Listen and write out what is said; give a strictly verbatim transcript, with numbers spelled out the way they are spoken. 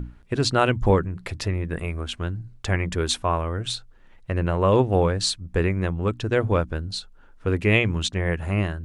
"It is not important," continued the Englishman, turning to his followers, and in a low voice bidding them look to their weapons, for the game was near at hand.